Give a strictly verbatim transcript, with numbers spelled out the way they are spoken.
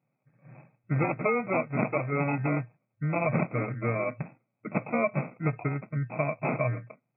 They told that discovery the master gas. It's part liquid and part solid.